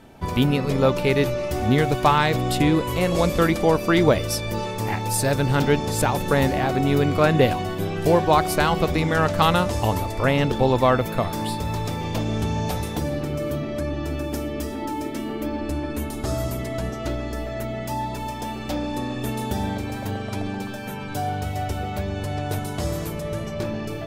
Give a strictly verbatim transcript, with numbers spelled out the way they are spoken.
Conveniently located near the five, two, and one thirty-four freeways at seven hundred South Brand Avenue in Glendale, four blocks south of the Americana on the Brand Boulevard of Cars.